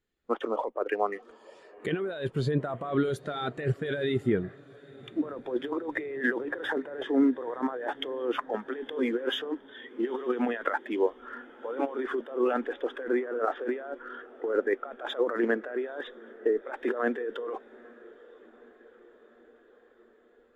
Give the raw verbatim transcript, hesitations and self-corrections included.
nuestro mejor patrimonio. ¿Qué novedades presenta Pablo esta tercera edición? Bueno, pues yo creo que lo que hay que resaltar es un programa de actos completo, diverso y yo creo que muy atractivo. Podemos disfrutar durante estos tres días de la feria pues de catas agroalimentarias eh, prácticamente de todos los